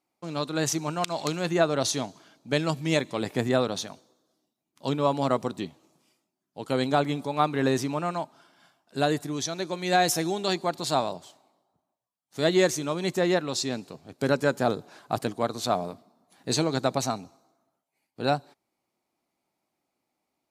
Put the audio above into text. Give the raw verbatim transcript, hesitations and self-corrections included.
Y nosotros le decimos, no, no, hoy no es día de adoración. Ven los miércoles que es día de adoración. Hoy no vamos a orar por ti. O que venga alguien con hambre y le decimos, no, no, la distribución de comida es segundos y cuartos sábados. Fue ayer, si no viniste ayer, lo siento. Espérate hasta el, hasta el cuarto sábado. Eso es lo que está pasando, ¿verdad?